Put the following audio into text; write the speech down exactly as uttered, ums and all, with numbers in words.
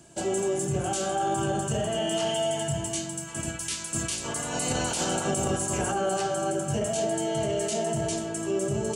Buscarte, voy a buscarte.